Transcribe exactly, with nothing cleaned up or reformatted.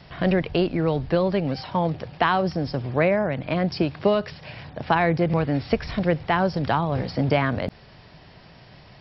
one hundred eight year old building was home to thousands of rare and antique books. The fire did more than six hundred thousand dollars in damage.